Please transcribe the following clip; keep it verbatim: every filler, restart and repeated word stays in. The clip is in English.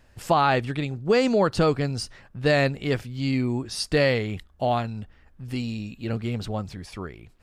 five, you're getting way more tokens than if you stay on the, you know, games one through three.